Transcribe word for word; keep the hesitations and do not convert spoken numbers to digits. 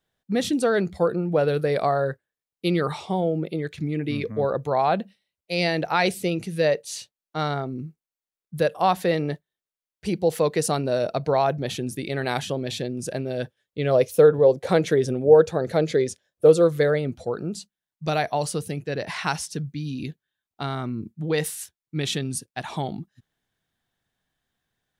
Missions are important whether they are in your home, in your community, mm-hmm. or abroad. And I think that um, that often people focus on the abroad missions, the international missions, and the, you know, like third world countries and war-torn countries. Those are very important. But I also think that it has to be um, with missions at home.